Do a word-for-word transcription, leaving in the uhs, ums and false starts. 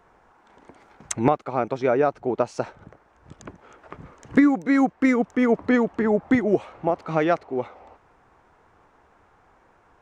Matkahan tosiaan jatkuu tässä. Piu, piu, piu, piu, piu, piu, piu. Matkahan jatkuu.